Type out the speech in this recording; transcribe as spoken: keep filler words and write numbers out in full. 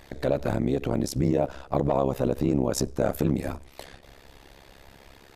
شكلت أهميتها النسبية أربعة وثلاثين فاصلة ستة بالمئة.